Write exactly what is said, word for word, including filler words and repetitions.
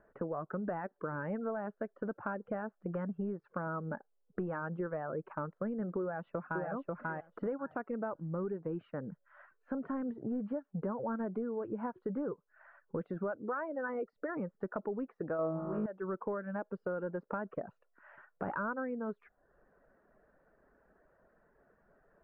to welcome back Brian Velasek to the podcast. Again, he's from Beyond Your Valley Counseling in Blue Ash, Ohio. Blue Ash, Ohio. Today we're talking about motivation. Sometimes you just don't want to do what you have to do, which is what Brian and I experienced a couple weeks ago when we had to record an episode of this podcast. By honoring those